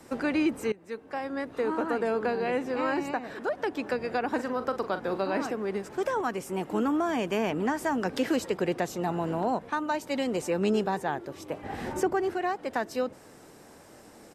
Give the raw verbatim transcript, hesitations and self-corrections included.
ブクリーチじゅっかいめということでお伺いしました、はいえー、どういったきっかけから始まったとかってお伺いしてもいいですか？はい、普段はですねこの前で皆さんが寄付してくれた品物を販売してるんですよ、ミニバザーとして。そこにふらって立ち寄って